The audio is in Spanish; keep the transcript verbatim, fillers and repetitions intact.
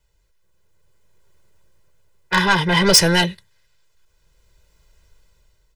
Ajá, más emocional.